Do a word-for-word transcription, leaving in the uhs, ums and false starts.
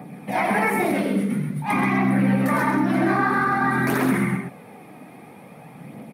Diversity, everyone belongs.